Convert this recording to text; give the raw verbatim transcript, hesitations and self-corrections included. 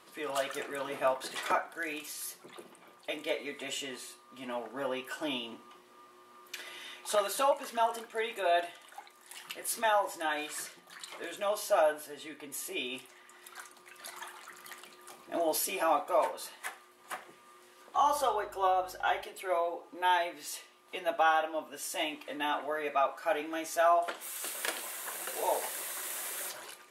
feel like it really helps to cut grease and get your dishes, you know, really clean. So the soap is melting pretty good. It smells nice. There's no suds, as you can see. And we'll see how it goes. Also with gloves, I can throw knives in the bottom of the sink and not worry about cutting myself. Whoa.